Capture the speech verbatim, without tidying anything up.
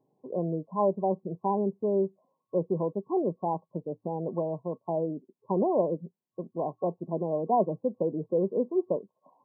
in the College of Arts and Sciences, where she holds a tenure track position, where her primarily, well, what she primarily does, I should say these days, is research.